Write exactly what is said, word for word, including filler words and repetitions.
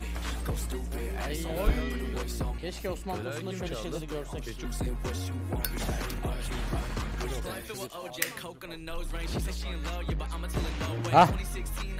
Keşke Osman Tosun'da şöyle şeyleri görsek. Hah.